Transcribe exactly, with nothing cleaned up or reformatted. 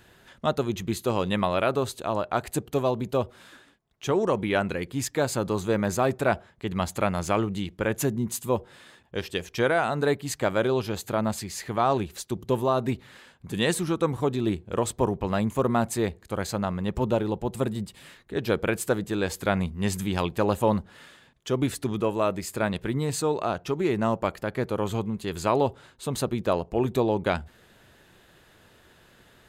Matovič by z toho nemal radosť, ale akceptoval by to. Čo urobí Andrej Kiska, sa dozvieme zajtra, keď má strana Za ľudí predsedníctvo. Ešte včera Andrej Kiska veril, že strana si schváli vstup do vlády. Dnes už o tom chodili rozporúplné informácie, ktoré sa nám nepodarilo potvrdiť, keďže predstavitelia strany nezdvíhali telefón. Čo by vstup do vlády strane priniesol a čo by jej naopak takéto rozhodnutie vzalo, som sa pýtal politológa.